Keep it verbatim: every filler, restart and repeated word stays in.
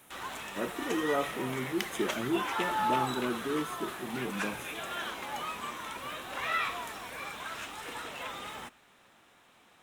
Abaturage bafunze uduce ahitwa Bangladesh i Mombasa.